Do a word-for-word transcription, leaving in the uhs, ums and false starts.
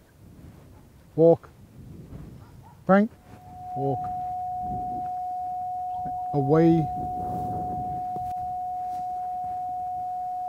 Walk. Frank, walk. Away.